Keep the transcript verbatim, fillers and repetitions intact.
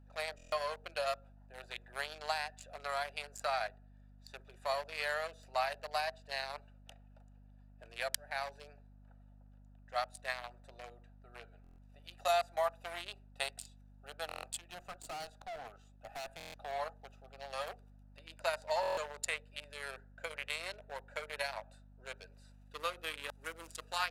clamp shell opened up. There's a green latch on the right-hand side. Simply follow the arrow, slide the latch down, and the upper housing drops down to load the ribbon. The E-Class Mark three takes ribbon on two different size cores. The half-inch core, which we're going to load. The E-Class also will take either coated in or coated out ribbons. To load the ribbon supply